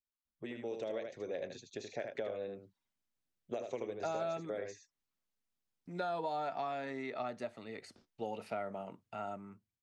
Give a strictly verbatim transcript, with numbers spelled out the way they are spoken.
were you more direct with it and just, just kept going and like following the steps um, of Grace? No, I, I I definitely explored a fair amount. Um,